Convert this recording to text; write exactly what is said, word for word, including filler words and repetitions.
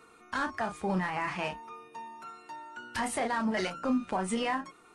आपका फोन आया है। अस्सलामुअलैकुम फौजिया,